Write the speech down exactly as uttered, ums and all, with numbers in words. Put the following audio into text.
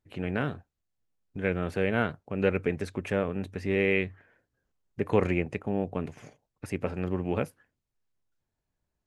Aquí no hay nada. En realidad no se ve nada. Cuando de repente escucha una especie de, de corriente, como cuando uf, así pasan las burbujas.